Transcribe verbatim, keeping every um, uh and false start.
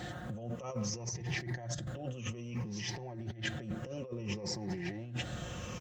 voltados a certificar se todos os veículos estão ali respeitando a legislação vigente.